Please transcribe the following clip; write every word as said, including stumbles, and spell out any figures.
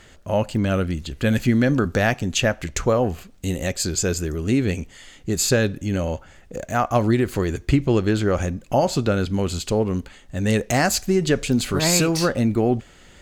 all came out of Egypt. And if you remember back in chapter twelve in Exodus, as they were leaving, it said, you know, I'll read it for you. The people of Israel had also done as Moses told them, and they had asked the Egyptians for right. silver and gold.